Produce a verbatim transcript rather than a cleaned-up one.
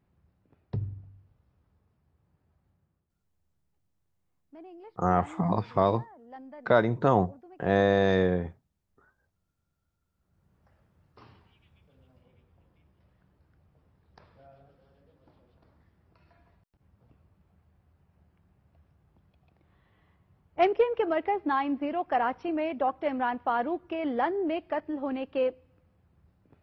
Ah, fala, fala. Cara, então, é... MQM के मरकज nine zero Karachi में doctor Imran Farooq के लन में कत्ल होने के